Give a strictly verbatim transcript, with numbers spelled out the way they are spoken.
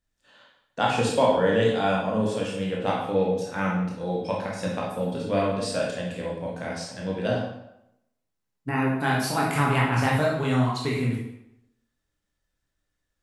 That's your spot really, uh, on all social media platforms and all podcasting platforms as well. Just search N K one Podcast and we'll be there. Now, uh, slight caveat as ever, we are speaking